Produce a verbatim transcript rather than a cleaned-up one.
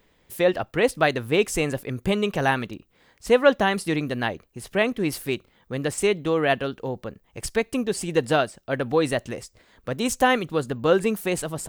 He felt oppressed by the vague sense of impending calamity. Several times during the night, he sprang to his feet when the said door rattled open, expecting to see the judge or the boys at least. But this time it was the bulging face of a